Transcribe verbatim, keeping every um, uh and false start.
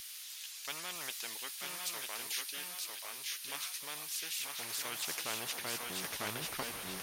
Wenn man mit dem Rücken zur Wand steht, macht man sich um solche Kleinigkeiten Kleinigkeiten